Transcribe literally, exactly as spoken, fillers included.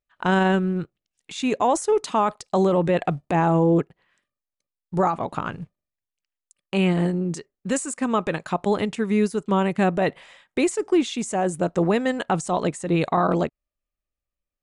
Um, she also talked a little bit about BravoCon. And this has come up in a couple interviews with Monica, but basically she says that the women of Salt Lake City are like